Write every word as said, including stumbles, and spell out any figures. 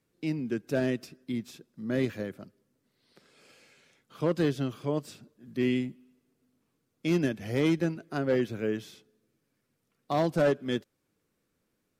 in de tijd iets meegeven. God is een God die in het heden aanwezig is. Altijd met